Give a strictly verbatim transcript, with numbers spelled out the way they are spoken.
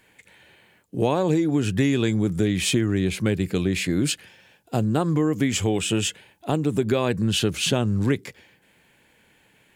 While he was dealing with these serious medical issues, a number of his horses, under the guidance of son Rick,